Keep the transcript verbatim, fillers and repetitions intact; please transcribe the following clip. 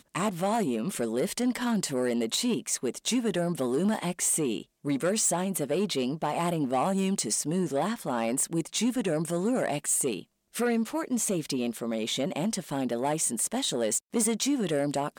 Add volume for lift and contour in the cheeks with Juvederm Voluma X C. Reverse signs of aging by adding volume to smooth laugh lines with Juvederm Volure X C. For important safety information and to find a licensed specialist, visit Juvederm dot